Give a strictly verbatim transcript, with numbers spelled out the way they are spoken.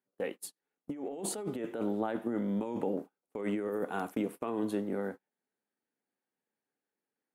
dates. You also get the Lightroom Mobile for your uh, for your phones and your